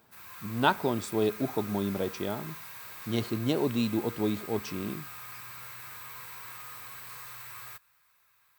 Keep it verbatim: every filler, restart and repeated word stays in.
Nakloň svoje ucho k mojim rečiam, nech neodídu od tvojich očí.